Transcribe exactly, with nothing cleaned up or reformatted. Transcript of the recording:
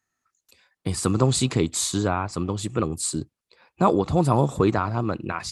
哎，什么东西可以吃啊，什么东西不能吃？那我通常会回答他们哪些